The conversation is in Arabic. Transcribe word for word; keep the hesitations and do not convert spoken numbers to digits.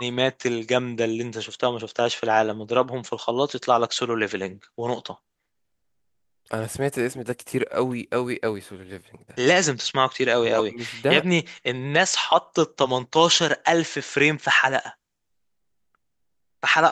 الانميات الجامدة اللي انت شفتها وما شفتهاش في العالم، اضربهم في الخلاط يطلع لك سولو ليفلنج ونقطة. انا سمعت الاسم ده كتير قوي قوي قوي، سولو ليفلنج ده. لازم تسمعه كتير قوي هو قوي. مش يا ده؟ ابني الناس حطت تمنتاشر ألف فريم في حلقة، في حلقة